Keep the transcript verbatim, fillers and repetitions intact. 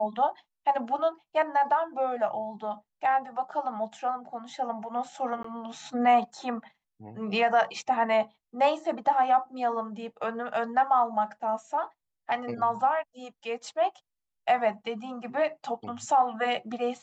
oldu. Hani bunun ya neden böyle oldu? Gel bir bakalım, oturalım, konuşalım. Bunun sorumlusu ne, kim? Hı. Ya da işte hani neyse bir daha yapmayalım deyip önüm, önlem almaktansa hani Hı. nazar deyip geçmek, evet dediğin gibi toplumsal ve bireysel